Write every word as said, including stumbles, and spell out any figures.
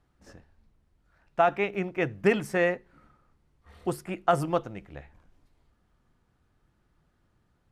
سے تاکہ ان کے دل سے اس کی عظمت نکلے.